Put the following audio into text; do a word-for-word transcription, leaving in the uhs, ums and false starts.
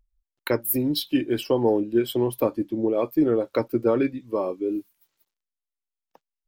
Kaczyński e sua moglie sono stati tumulati nella cattedrale di Wawel.